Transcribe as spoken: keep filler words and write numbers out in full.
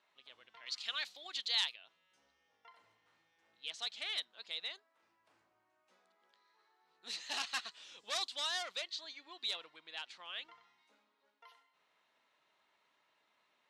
I'm gonna get rid of parries. Can I forge a dagger? Yes, I can! Okay, then. Well, Dwyer, eventually you will be able to win without trying.